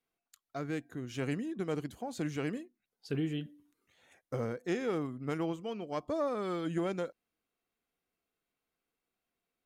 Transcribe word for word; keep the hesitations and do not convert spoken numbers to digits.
avec euh, Jérémy de Madrid France. Salut Jérémy. Salut Gilles. Euh, et euh, malheureusement, on n'aura pas euh, Johan